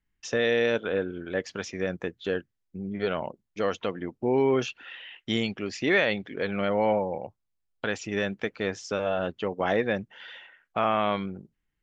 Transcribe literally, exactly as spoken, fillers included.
ser el expresidente Jer- you know, George W. Bush, e inclusive inclu- el nuevo presidente que es ah, Joe Biden.